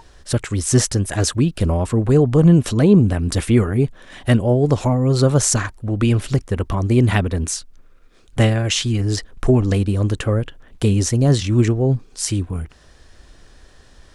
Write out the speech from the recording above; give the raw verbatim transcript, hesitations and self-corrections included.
Such resistance as we can offer will but inflame them to fury, and all the horrors of a sack will be inflicted upon the inhabitants. There she is, poor lady on the turret, gazing as usual seaward.